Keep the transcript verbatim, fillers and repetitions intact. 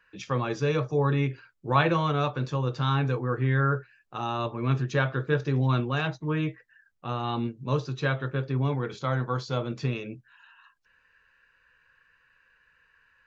from Isaiah forty right on up until the time that we're here. Uh, we went through chapter fifty-one last week. Um, most of chapter fifty-one, we're going to start in verse seventeen.